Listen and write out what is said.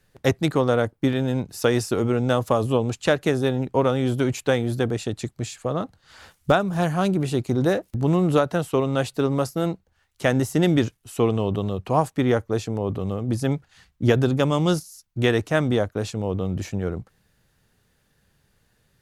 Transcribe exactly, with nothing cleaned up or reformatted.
etnik olarak birinin sayısı öbüründen fazla olmuş. Çerkezlerin oranı yüzde üçten yüzde beşe çıkmış falan. Ben herhangi bir şekilde bunun zaten sorunlaştırılmasının kendisinin bir sorunu olduğunu, tuhaf bir yaklaşım olduğunu, bizim yadırgamamız gereken bir yaklaşım olduğunu düşünüyorum.